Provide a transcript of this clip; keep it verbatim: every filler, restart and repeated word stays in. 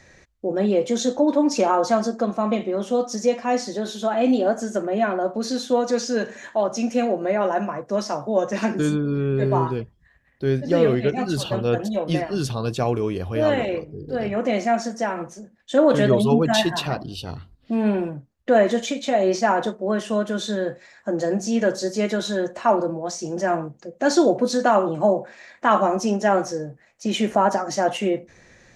我们也就是沟通起来好像是更方便，比如说直接开始就是说，哎，你儿子怎么样了？不是说就是哦，今天我们要来买多少货这样对子，对吧？对对对对对，就是有要有一个点像处日常的成朋友一那样。日常的交流也会要有的，对对，对对对，有点像是这样子，所以我就觉得应有时候会 该 chit 还 chat 好。一下。嗯，对，就去 check 一下，就不会说就是很人机的，直接就是套的模型这样的。但是我不知道以后大环境这样子继续发展下去，